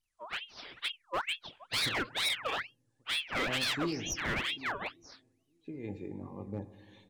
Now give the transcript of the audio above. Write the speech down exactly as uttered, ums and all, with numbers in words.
Eh, sì. Sì, sì, no, va bene.